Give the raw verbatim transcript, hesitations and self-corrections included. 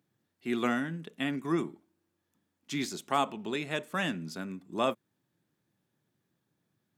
He learned and grew. Jesus probably had friends and loved